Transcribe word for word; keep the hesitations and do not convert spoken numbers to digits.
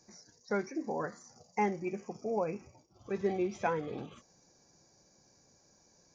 Trojan Horse, and Beautiful Boy were the new signings.